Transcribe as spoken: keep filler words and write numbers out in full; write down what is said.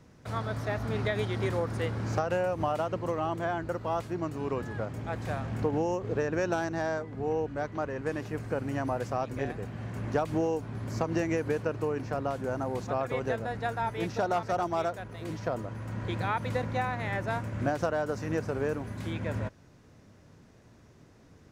हम एक्सेस मिल जाएगी GT road से? सर हमारा तो प्रोग्राम है, अंडरपास भी मंजूर हो चुका है। अच्छा, तो वो रेलवे लाइन है, वो महकमा रेलवे ने शिफ्ट करनी है हमारे साथ मिल के। जब वो समझेंगे बेहतर तो इंशाल्लाह जो है ना वो स्टार्ट हो जाएगा इंशाल्लाह सर हमारा इंशाल्लाह। ठीक, आप इधर क्या है एज आ? मैं सर एज आ सीनियर सर्वेयर हूँ। ठीक है सर।